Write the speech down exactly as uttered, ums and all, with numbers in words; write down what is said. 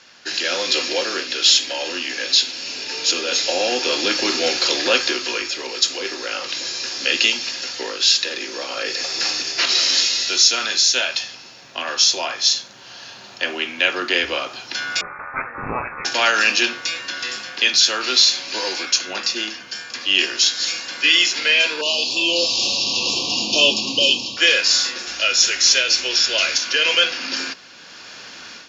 Gallons of water into smaller units, so that all the liquid won't collectively throw its weight around, making for a steady ride. The sun is set on our slice, and we never gave up. Fire engine in service for over twenty years. These men right here helped make this a successful slice. Gentlemen,